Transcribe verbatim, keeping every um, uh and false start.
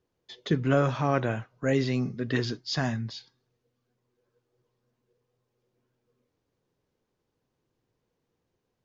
To blow harder, raising the desert sands.